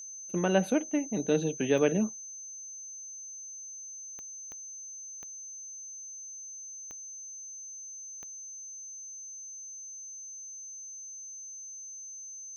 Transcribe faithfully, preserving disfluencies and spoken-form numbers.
mala suerte, entonces pues ya valió.